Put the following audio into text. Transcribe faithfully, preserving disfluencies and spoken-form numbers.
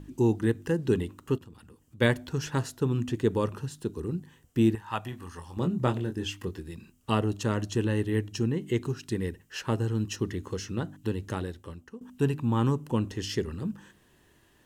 ও গ্রেপ্তার দৈনিক প্রথম আলো। ব্যর্থ স্বাস্থ্যমন্ত্রীকে বরখাস্ত করুন পীর হাবিবুর রহমান বাংলাদেশ প্রতিদিন। আরও চার জেলায় রেড জোনে একুশ দিনের সাধারণ ছুটি ঘোষণা দৈনিক কালের কণ্ঠ। দৈনিক মানব কণ্ঠের শিরোনাম